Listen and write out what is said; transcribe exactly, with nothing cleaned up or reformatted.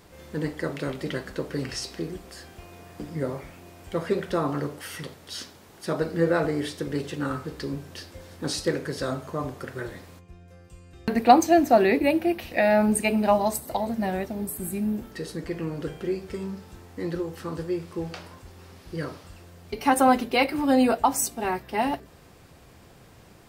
En ik heb daar direct op ingespeeld. Ja, dat ging tamelijk vlot. Ze hebben het me wel eerst een beetje aangetoond. En stilletjes aan kwam ik er wel in. De klanten vinden het wel leuk, denk ik. Um, ze kijken er alvast altijd naar uit om ons te zien. Het is een keer een onderbreking in de loop van de week ook. Ja. Ik ga dan een keer kijken voor een nieuwe afspraak. Hè.